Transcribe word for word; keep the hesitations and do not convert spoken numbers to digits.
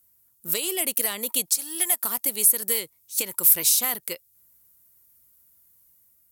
வெயில் அடிக்கிற அன்னைக்கு சில்லுன்னு காத்து வீசுறது எனக்கு ஃப்ரெஷ்ஷா இருக்கு.